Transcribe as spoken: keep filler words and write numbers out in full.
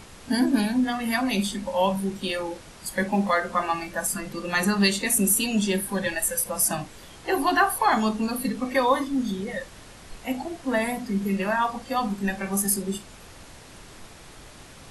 Uhum, não, e realmente, tipo, óbvio que eu super concordo com a amamentação e tudo, mas eu vejo que assim, se um dia for eu nessa situação, eu vou dar fórmula pro meu filho, porque hoje em dia é completo, entendeu? É algo que, óbvio, que não é pra você substituir.